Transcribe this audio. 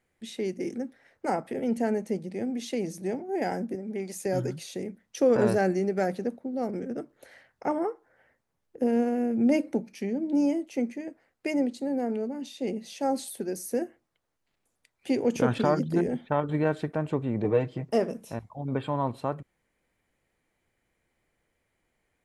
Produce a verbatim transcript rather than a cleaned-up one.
bir şey değilim. Ne yapıyorum? İnternete giriyorum, bir şey izliyorum. O yani benim Hı hı. bilgisayardaki şeyim. Çoğu Evet. özelliğini belki de kullanmıyorum. Ama e, MacBook'cuyum. Niye? Çünkü benim için önemli olan şey şarj süresi. Ki o Yani çok iyi şarjı, gidiyor. şarjı gerçekten çok iyi gidiyor. Belki Evet. e, on beş on altı saat